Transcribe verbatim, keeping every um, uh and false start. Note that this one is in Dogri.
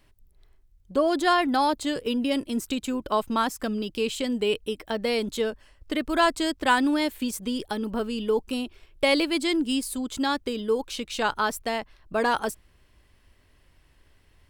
दो ज्हार नौ च Indian institute of mass communication दे इक अध्ययन च त्रिपुरा च त्रानुए फीसदी अनुभवी लोकें टेलीविजन गी सूचना ते लोक शिक्षा आस्तै बड़ा